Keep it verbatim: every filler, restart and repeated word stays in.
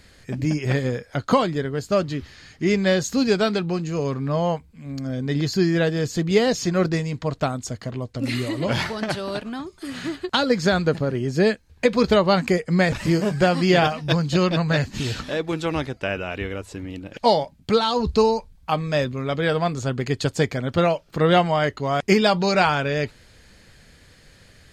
di eh, accogliere quest'oggi in studio, dando il buongiorno mh, negli studi di Radio S B S in ordine di importanza a Carlotta Migliolo. Buongiorno. Alexandra Parese. E purtroppo anche Matthew da via. Buongiorno Matthew. Eh, buongiorno anche a te Dario, grazie mille. Oh, Plauto a Melbourne. La prima domanda sarebbe che ci azzeccano, però proviamo ecco, a elaborare